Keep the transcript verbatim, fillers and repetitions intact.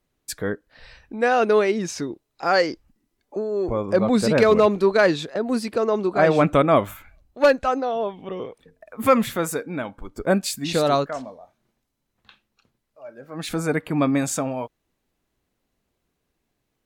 Skirt. Não, não é isso. Ai, o... a música Edward. É o nome do gajo. A música é o nome do gajo. Ah, é o Antonov. O Antonov, bro. Vamos fazer... Não, puto. Antes disto, calma lá. Olha, vamos fazer aqui uma menção ao...